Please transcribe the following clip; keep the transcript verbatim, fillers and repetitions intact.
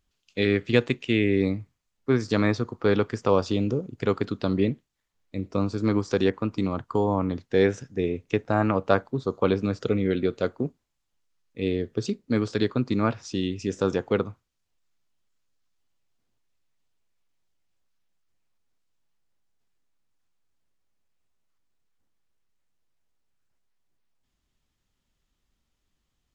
Eh, fíjate que pues ya me desocupé de lo que estaba haciendo y creo que tú también. Entonces me gustaría continuar con el test de qué tan otakus o cuál es nuestro nivel de otaku. Eh, pues sí, me gustaría continuar si, si estás de acuerdo.